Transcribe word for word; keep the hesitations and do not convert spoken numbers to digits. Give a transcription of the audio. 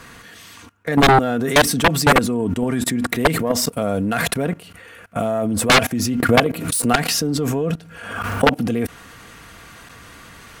En dan uh, de eerste jobs die hij zo doorgestuurd kreeg, was uh, nachtwerk, uh, zwaar fysiek werk, 's nachts enzovoort, op de leeftijd